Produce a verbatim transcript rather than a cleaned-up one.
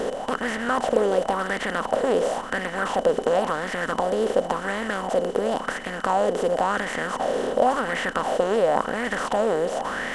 It's much more like the religion of priests and the worship of idols, or the belief of the Romans and Greeks in gods and goddesses, or the worship of fire or the stars.